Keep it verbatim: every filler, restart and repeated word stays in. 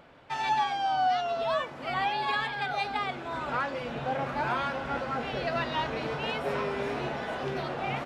La migliore del re del mondo.